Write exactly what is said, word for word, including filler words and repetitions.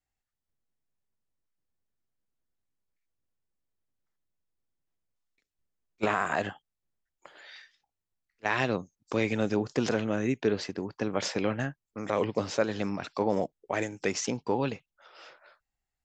Claro, claro. Puede que no te guste el Real Madrid, pero si te gusta el Barcelona, Raúl González le marcó como cuarenta y cinco goles.